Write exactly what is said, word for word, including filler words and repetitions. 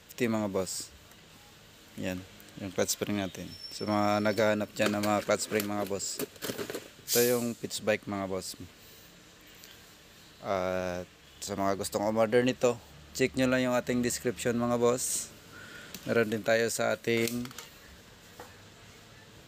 fifty mga boss. Yan, yung clutch spring natin. So mga naghahanap dyan ng mga clutch spring mga boss. Ito yung pitch bike mga boss. At sa mga gustong umorder nito, check nyo lang yung ating description mga boss. Meron din tayo sa ating